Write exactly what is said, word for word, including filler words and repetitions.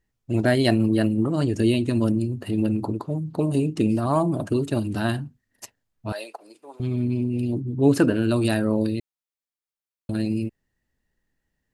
Người ta dành dành rất là nhiều thời gian cho mình thì mình cũng có cống hiến chừng đó mọi thứ cho người ta. Và em cũng ừm, muốn xác định lâu dài rồi. Rồi